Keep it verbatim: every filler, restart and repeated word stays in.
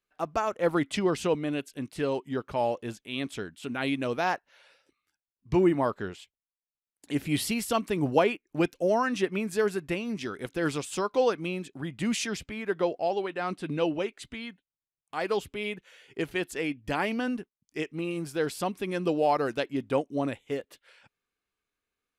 about every two or so minutes until your call is answered. So now you know that. Buoy markers. If you see something white with orange, it means there's a danger. If there's a circle, it means reduce your speed or go all the way down to no wake speed, idle speed. If it's a diamond, it means there's something in the water that you don't want to hit.